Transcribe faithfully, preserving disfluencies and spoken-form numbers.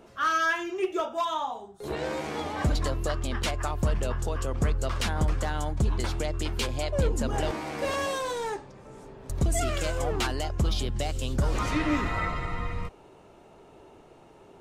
I need your balls. Push the fucking pack off of the porch or break a pound down. Get the scrap if it happen to blow. God. Pussy cat on my lap, push it back and go. See me.